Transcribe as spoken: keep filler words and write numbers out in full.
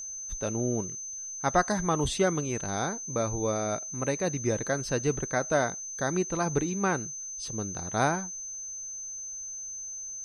yaftanun. Apakah manusia mengira bahwa mereka dibiarkan saja berkata, kami telah beriman, sementara